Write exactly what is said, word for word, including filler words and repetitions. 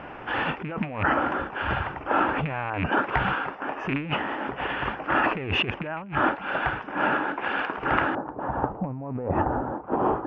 You got more. Yan. See? Okay, shift down. One more bit.